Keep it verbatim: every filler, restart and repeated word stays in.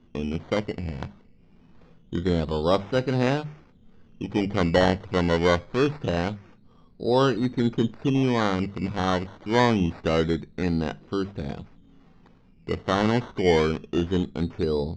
in the second half. You can have a rough second half, you can come back from a rough first half, or you can continue on from how strong you started in that first half. The final score isn't until